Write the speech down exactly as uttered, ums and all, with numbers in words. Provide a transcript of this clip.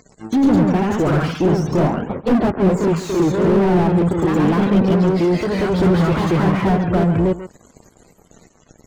Even that one is gone. In that message, she's really loving to the laughing images, she has to her husband live.